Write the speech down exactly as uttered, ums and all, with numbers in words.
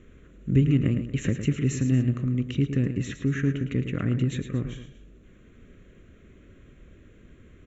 Being an effective listener and a communicator is crucial to get your ideas across.